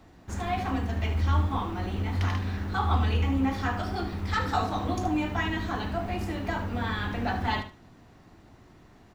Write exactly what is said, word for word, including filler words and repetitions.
ใช่ค่ะมันจะเป็นข้าวหอมมะลินะคะข้าวหอมมะลิอันนี้นะคะก็คือข้ามเขาสองลูกตรงนี้ไปนะคะแล้วก็ไปซื้อกลับมาเป็นแบบแฟน